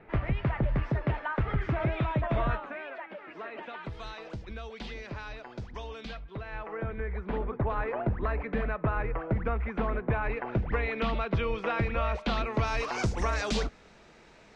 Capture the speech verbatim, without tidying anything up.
Lights up the fire, you know we getting higher. Rolling up loud, real niggas moving quiet. Like it, then I buy it. You donkeys on a diet. Praying on my jewels, I know I start a riot. Rioting with